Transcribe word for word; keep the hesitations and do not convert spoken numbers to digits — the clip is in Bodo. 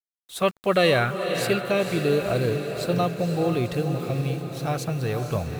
सतपदाया चिल्का बिलो आरो सोनाब बंग लैथो मोखांनि सा-सानजायाव दं।